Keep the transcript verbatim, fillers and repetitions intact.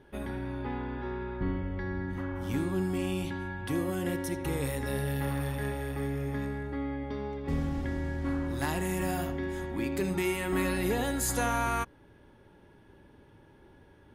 You and me doing it together. Light it up, we can be a million stars.